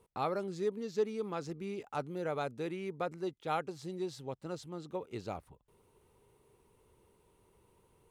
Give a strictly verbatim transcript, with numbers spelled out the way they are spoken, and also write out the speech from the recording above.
اورنگ زیبنہِ ذٔریعہٕ مذہبی عدم رواداری بدلہٕ جاٹز سٕنٛدِس ووٚتھنس منٛز گوٚو اضافہٕ۔